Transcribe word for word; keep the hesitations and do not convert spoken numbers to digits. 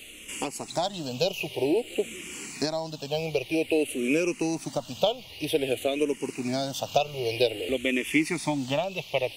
a sacar y vender su producto. Era donde tenían invertido todo su dinero, todo su capital, y se les está dando la oportunidad de sacarlo y venderlo. Los beneficios son grandes para